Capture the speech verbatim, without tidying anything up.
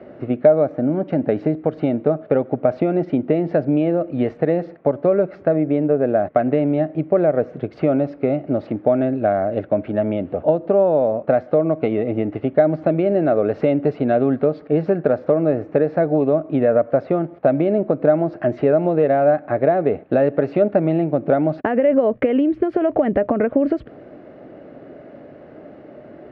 identificado hasta en un ochenta y seis por ciento preocupaciones intensas, miedo y estrés por todo lo que está viviendo de la pandemia y por las restricciones que nos imponen la, el confinamiento. Otro trastorno que identificamos también en adolescentes y en adultos es el trastorno de estrés agudo y de adaptación. También encontramos ansiedad moderada a grave. La depresión también la encontramos. Agregó que el I M S S no solo cuenta con recursos